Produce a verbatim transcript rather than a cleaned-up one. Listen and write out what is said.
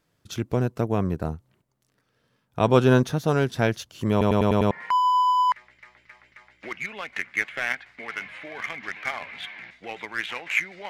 질 뻔했다고 합니다. 아버지는 차선을 잘 지키며 Would you like to get fat more than four hundred pounds? Well, the results you want